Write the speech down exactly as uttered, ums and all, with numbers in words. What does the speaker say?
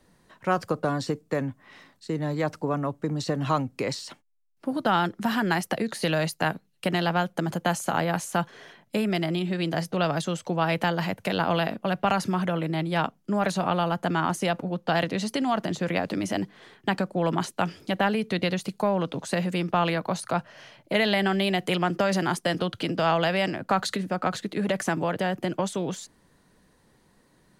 ratkotaan sitten siinä jatkuvan oppimisen hankkeessa. Puhutaan vähän näistä yksilöistä, kenellä välttämättä tässä ajassa ei mene niin hyvin tai se tulevaisuuskuva ei tällä hetkellä ole, ole paras mahdollinen ja nuorisoalalla tämä asia puhuttaa erityisesti nuorten syrjäytymisen näkökulmasta. Ja tämä liittyy tietysti koulutukseen hyvin paljon, koska edelleen on niin, että ilman toisen asteen tutkintoa olevien kaksikymmentä–kaksikymmentäyhdeksän-vuotiaiden osuus